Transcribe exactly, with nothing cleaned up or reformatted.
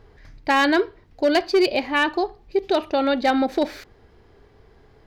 tanam ko lacciri e haako hittortono jamma fof